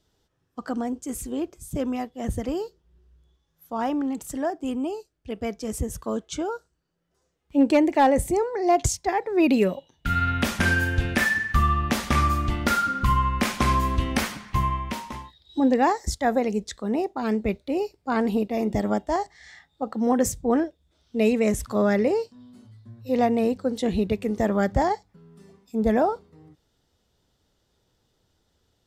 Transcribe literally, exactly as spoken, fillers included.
ఒక మంచి స్వీట్ సేమియా కేసరి ఫైవ్ మినిట్స్లో దీన్ని ప్రిపేర్ చేసేసుకోవచ్చు. ఇంకెందుకు ఆలస్యం, లెట్స్ స్టార్ట్ వీడియో. ముందుగా స్టవ్ వెలిగించుకొని పాన్ పెట్టి పాన్ హీట్ అయిన తర్వాత ఒక మూడు స్పూన్ నెయ్యి వేసుకోవాలి. ఇలా నెయ్యి కొంచెం హీట్ ఎక్కిన తర్వాత ఇందులో